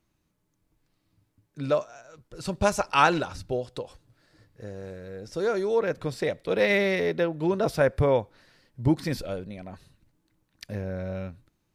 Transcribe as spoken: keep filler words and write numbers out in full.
som passar alla sporter. Så jag gjorde ett koncept och det, det grundar sig på boxningsövningarna.